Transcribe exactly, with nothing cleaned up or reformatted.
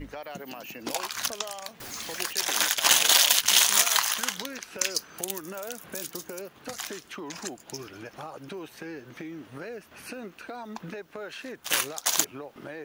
Care are mașini nou, ăla produce bine. Ar trebui să pună, pentru că toate ciurucurile aduse din vest sunt cam depășite la kilometri.